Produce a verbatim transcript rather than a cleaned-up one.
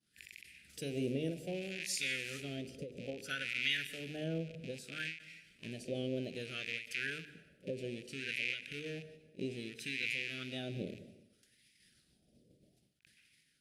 to the manifold. So we're going to take the bolts out of the manifold now, this one, and this long one that goes all the way through. Those are your two that hold up here. These are your two that hold on down here.